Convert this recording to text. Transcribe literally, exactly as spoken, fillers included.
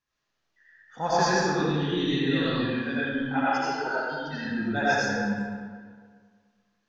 Francesco Totti, il est né dans une famille aristocratique de Bassanie.